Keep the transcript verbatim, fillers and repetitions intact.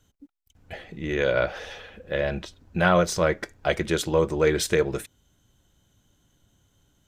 Yeah, and now it's like I could just load the latest stable. Def-